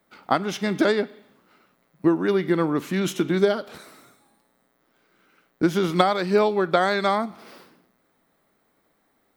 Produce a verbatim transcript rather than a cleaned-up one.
I'm just going to tell you, we're really going to refuse to do that. This is not a hill we're dying on.